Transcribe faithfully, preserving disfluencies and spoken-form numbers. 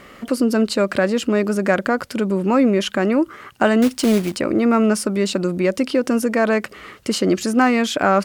Posądzam cię o kradzież mojego zegarka, który był w moim mieszkaniu, ale nikt cię nie widział. Nie mam na sobie śladów bijatyki o ten zegarek, ty się nie przyznajesz, a